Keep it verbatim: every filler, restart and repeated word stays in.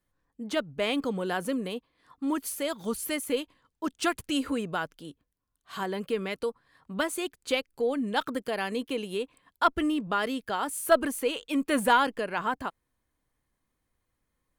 جب بینک ملازم نے مجھ سے غصے سے اچٹتی ہوئی بات کی حالانکہ میں تو بس ایک چیک کو نقد کرانے کے لیے اپنی باری کا صبر سے انتظار کر رہا تھا۔